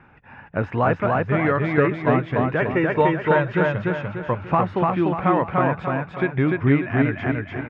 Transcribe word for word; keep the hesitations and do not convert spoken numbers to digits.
As life at New York State launched a decades-long transition from fossil fuel power plants to new green energy.